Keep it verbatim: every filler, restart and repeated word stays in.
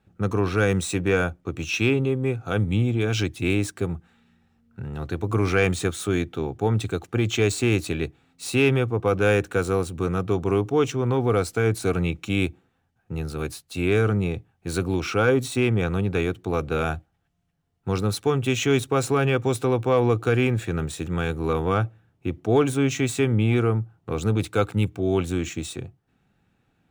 нагружаем себя попечениями о мире, о житейском, вот и погружаемся в суету. Помните, как в притче о сеятеле? Семя попадает, казалось бы, на добрую почву, но вырастают сорняки, они называются терни, и заглушают семя, оно не дает плода. Можно вспомнить еще из послания апостола Павла к Коринфянам, седьмая глава, «И пользующийся миром должны быть как не пользующиеся».